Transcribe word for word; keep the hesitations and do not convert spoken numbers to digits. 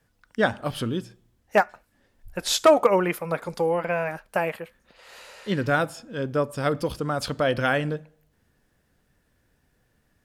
Ja, absoluut. Ja, het stookolie van de kantoortijger. Uh, Inderdaad, uh, dat houdt toch de maatschappij draaiende.